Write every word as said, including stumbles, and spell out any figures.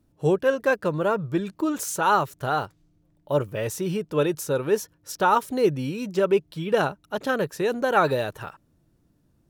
Hotel का कमरा बिलकुल साफ था और वैसी ही त्वरित सर्विस स्टाफ़ ने दी जब एक कीड़ा अचानक से अंदर आ गया था।